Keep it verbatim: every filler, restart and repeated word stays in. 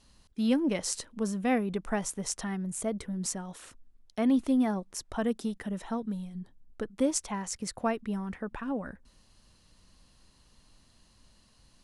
The youngest was very depressed this time and said to himself, "Anything else Puddocky could have helped me in, but this task is quite beyond her power."